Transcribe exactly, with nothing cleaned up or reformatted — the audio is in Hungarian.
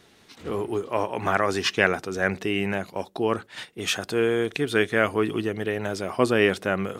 A, a, már az is kellett az em té i-nek akkor, és hát képzeljük el, hogy ugye mire én ezzel hazaértem,